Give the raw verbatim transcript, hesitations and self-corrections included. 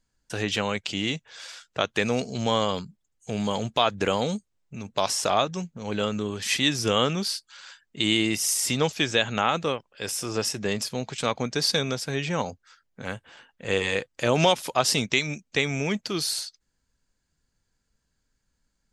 essa região aqui está tendo uma, uma, um padrão no passado, olhando X anos, e se não fizer nada, esses acidentes vão continuar acontecendo nessa região, né? É, é uma, assim, tem, tem muitos...